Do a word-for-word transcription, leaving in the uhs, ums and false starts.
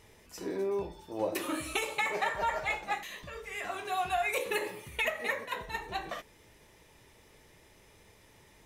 two, one. Okay, oh no, no, again.